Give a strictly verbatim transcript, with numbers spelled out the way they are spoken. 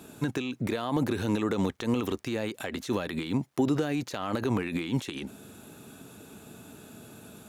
ത്തിൽ ഗ്രാമഗൃഹങ്ങളുടെ മുറ്റങ്ങൾ വൃത്തിയായി അടിച്ചുവാരുകയും പുതുതായി ചാണകം മെഴുകുകയും ചെയ്യുന്നു.